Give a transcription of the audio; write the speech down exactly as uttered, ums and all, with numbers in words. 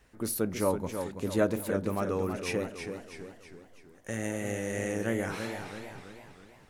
questo, questo gioco, gioco che girato è freddo ma dolce. Eh, raga,